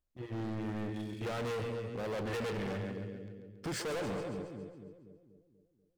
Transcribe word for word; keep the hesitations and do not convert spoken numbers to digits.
Ee, yani vallahi bilemedim ya. Duş falan mı?